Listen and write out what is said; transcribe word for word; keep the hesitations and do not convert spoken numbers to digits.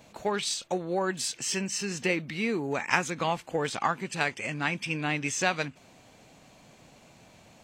course awards since his debut as a golf course architect in nineteen ninety-seven.